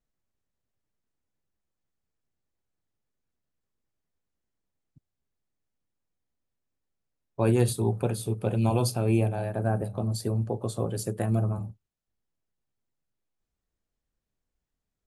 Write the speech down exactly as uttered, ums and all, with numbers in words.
Oye, súper, súper, no lo sabía, la verdad, desconocí un poco sobre ese tema, hermano.